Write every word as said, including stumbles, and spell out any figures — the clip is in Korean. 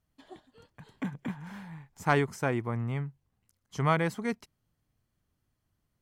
사육사이 번님, 주말에 소개팅